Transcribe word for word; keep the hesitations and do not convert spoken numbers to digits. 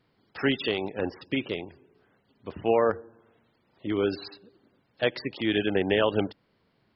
preaching and speaking before he was executed and they nailed him